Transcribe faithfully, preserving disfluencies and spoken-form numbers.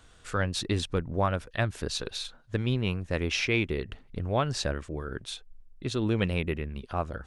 Inference is but one of emphasis. The meaning that is shaded in one set of words is illuminated in the other.